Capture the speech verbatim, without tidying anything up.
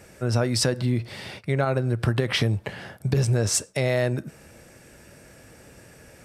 is how you said you, you're not in the prediction business. And